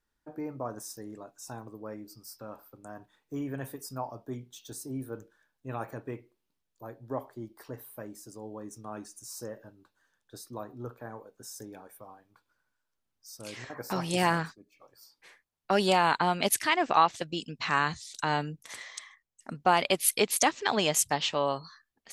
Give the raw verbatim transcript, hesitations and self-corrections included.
being by the sea, like the sound of the waves and stuff, and then even if it's not a beach, just even, you know, like a big like rocky cliff face is always nice to sit and just like look out at the sea, I find. So Nagasaki oh yeah, is a good choice. Oh yeah, um, it's kind of off the beaten path, um, but it's it's definitely a special